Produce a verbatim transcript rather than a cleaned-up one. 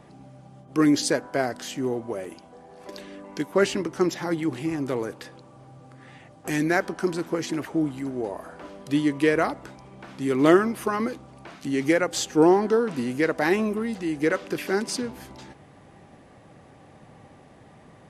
bring setbacks your way. The question becomes how you handle it. And that becomes a question of who you are. Do you get up? Do you learn from it? Do you get up stronger? Do you get up angry? Do you get up defensive?